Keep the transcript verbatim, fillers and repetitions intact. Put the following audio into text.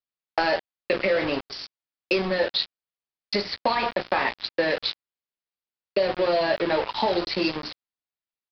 uh, the Pyrenees, in that despite the fact that there were, you know, whole teams